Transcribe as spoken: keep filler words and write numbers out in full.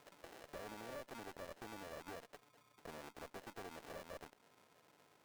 la denominada como Declaración de Nueva York, con el propósito de mejorar la